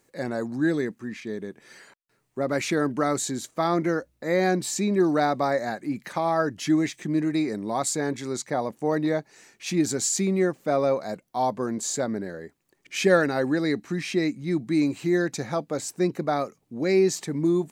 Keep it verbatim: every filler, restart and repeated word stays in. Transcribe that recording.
and I really appreciate it. Rabbi Sharon Brous is founder and senior rabbi at Ikar Jewish Community in Los Angeles, California. She is a senior fellow at Auburn Seminary. Sharon, I really appreciate you being here to help us think about ways to move